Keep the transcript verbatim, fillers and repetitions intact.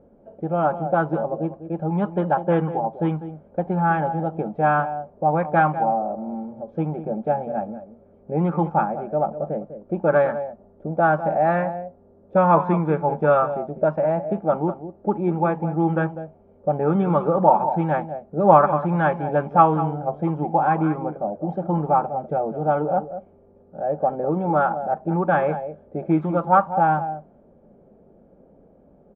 Thì đó là chúng ta dựa vào cái, cái thống nhất tên đặt tên của học sinh. Cách thứ hai là chúng ta kiểm tra qua webcam của học sinh để kiểm tra hình ảnh. Nếu như không phải thì các bạn có thể kích vào đây này. Chúng ta sẽ cho học sinh về phòng chờ thì chúng ta sẽ kích vào nút Put in waiting room đây. Còn nếu như mà gỡ bỏ học sinh này, gỡ bỏ học sinh này thì lần sau học sinh dù có i đê và mật khẩu cũng sẽ không được vào được phòng chờ của chúng ta nữa. Đấy, còn nếu như mà đặt cái nút này thì khi chúng ta thoát ra